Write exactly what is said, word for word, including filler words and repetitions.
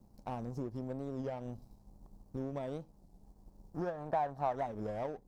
อ่านหนังสือพิมพ์วันนี้หรือยังรู้ไหมเรื่องของการข่าวใหญ่ไปแล้ว